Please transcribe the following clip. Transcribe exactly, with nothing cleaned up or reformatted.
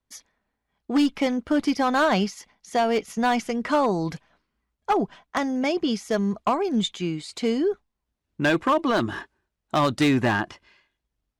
We can put it on ice so it's nice and cold. Oh, and maybe some orange juice too? No problem. I'll do that.